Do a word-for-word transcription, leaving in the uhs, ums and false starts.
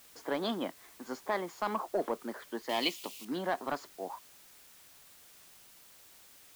устранения застали самых опытных специалистов мира врасплох.